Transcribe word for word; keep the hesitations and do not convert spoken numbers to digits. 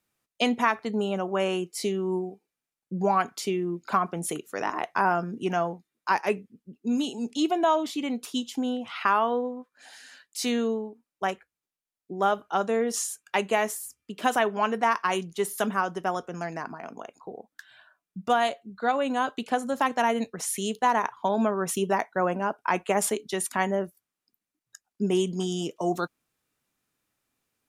impacted me in a way to want to compensate for that. Um, you know, I, I me, even though she didn't teach me how to like love others, I guess because I wanted that, I just somehow developed and learned that my own way. Cool. But growing up, because of the fact that I didn't receive that at home or receive that growing up, I guess it just kind of made me over